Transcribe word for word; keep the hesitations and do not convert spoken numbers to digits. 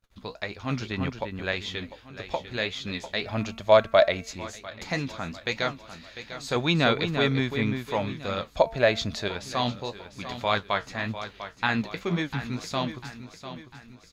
eight hundred in your population. The population is eight hundred divided by eighty is ten times bigger. So we know if we're moving from the population to a sample, we divide by ten, and if we're moving from the sample to